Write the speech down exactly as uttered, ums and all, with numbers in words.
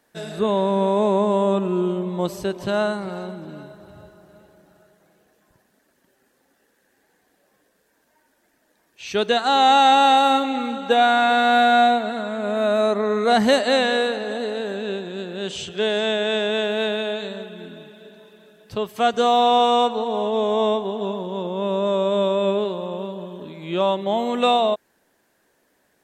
ظلم و ستم شده ام در ره عشق تو فدا یا مولا.